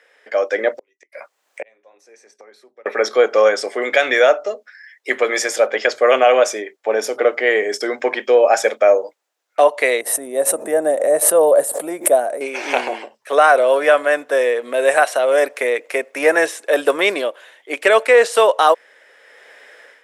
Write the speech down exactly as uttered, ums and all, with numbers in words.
mercadotecnia política. Entonces estoy súper fresco de todo eso. Fui un candidato y pues mis estrategias fueron algo así. Por eso creo que estoy un poquito acertado. Ok, sí, eso tiene, eso explica y, y claro, obviamente me deja saber que, que tienes el dominio. Y creo que eso